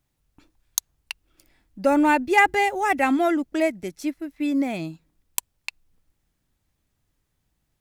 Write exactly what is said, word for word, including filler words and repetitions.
Dɔnɔa bia be woaɖe mɔlu kple detsi ƒiƒi nɛ.